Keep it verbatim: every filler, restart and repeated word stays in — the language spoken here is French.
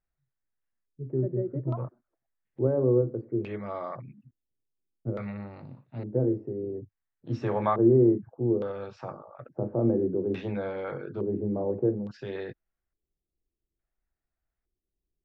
OK, Tu as OK, déjà été, très toi? sympa. Ouais, ouais, ouais, parce que j'ai ma heu, mon mon père, il s'est il s'est remarié et du coup, heu, sa sa femme, elle est d'origine, heu, d'origine marocaine, donc c'est